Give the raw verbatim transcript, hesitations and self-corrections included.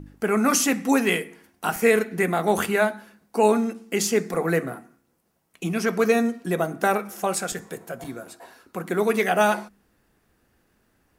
Pero no se puede hacer demagogia con ese problema y no se pueden levantar falsas expectativas, porque luego llegará